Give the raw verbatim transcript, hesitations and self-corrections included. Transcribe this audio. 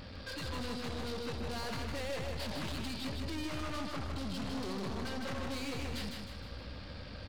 Se conosco separare te, mi dici io non posso giuro, non dormire.